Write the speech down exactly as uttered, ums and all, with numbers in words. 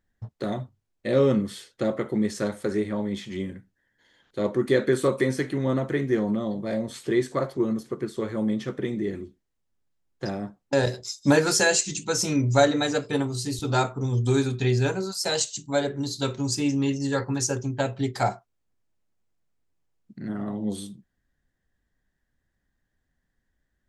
tá? É anos, tá? Para começar a fazer realmente dinheiro, tá? Porque a pessoa pensa que um ano aprendeu, não, vai uns três, quatro anos para a pessoa realmente aprender ali, tá? É, mas você acha que, tipo assim, vale mais a pena você estudar por uns dois ou três anos, ou você acha que, tipo, vale a pena estudar por uns seis meses e já começar a tentar aplicar? Não, uns,